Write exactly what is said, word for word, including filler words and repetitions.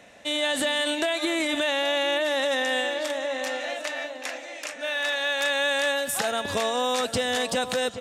ये जिंदगी में सरम खो के कफ